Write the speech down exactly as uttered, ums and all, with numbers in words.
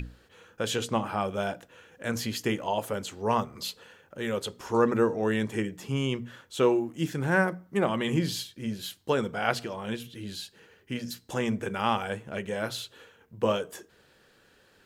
That's just not how that N C State offense runs. You know, it's a perimeter-orientated team. So Ethan Happ, you know, I mean, he's he's playing the basket line. He's he's, he's playing deny, I guess. But